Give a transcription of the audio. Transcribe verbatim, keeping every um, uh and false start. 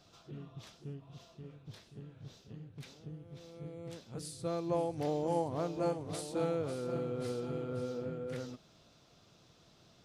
السلام على الحسين